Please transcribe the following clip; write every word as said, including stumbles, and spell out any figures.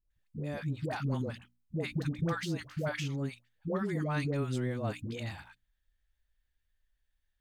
yeah, you've got momentum. It could be personally or professionally, wherever your mind goes, where you're like, yeah,